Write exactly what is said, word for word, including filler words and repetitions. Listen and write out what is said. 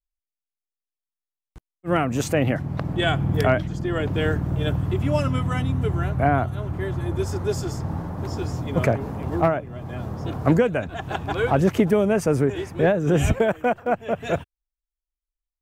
Around, just staying here. Yeah, yeah, right. Just stay right there. You know, if you want to move around, you can move around. Uh, I don't care. This is this is this is you know. Okay. We're All right. right now. So. I'm good then. I'll just keep doing this as we. Yeah.